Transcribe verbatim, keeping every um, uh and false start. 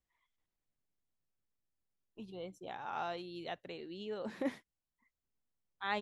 Y yo decía, ay, atrevido.